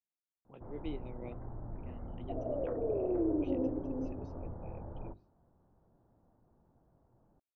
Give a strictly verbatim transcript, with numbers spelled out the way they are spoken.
When Ruby era began, yet another uh, she attempted suicide by overdose.